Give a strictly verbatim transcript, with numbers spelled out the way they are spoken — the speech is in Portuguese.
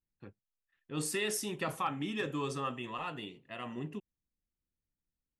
Eu sei, assim, que a família do Osama Bin Laden era muito